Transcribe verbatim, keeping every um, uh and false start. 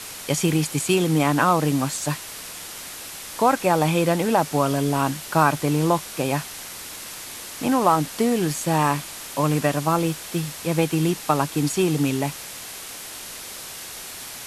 ja siristi silmiään auringossa. Korkealla heidän yläpuolellaan kaarteli lokkeja. Minulla on tylsää, Oliver valitti ja veti lippalakin silmille.